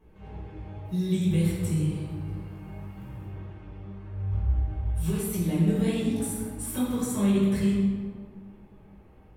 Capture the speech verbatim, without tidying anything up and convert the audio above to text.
Liberté. Voici la Nova X cent pour cent électrique.